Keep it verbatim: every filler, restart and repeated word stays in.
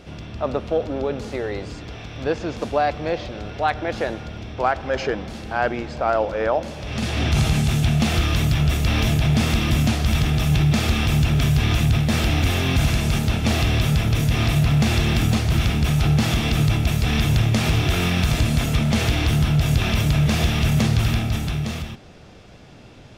of the Fulton Woods series. This is the Black Mission. Black Mission. Black Mission Abbey Style Ale.